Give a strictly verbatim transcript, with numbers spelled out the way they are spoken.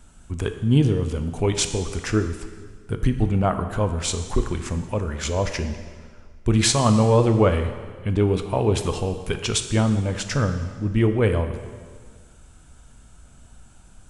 that neither of them quite spoke the truth, that people do not recover so quickly from utter exhaustion. But he saw no other way, and there was always the hope that just beyond the next turn would be a way out of it.